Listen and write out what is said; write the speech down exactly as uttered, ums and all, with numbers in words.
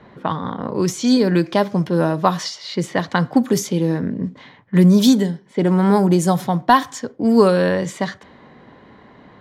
Enfin, aussi, le cap qu'on peut avoir chez certains couples, c'est le, le nid vide. C'est le moment où les enfants partent, où euh, certains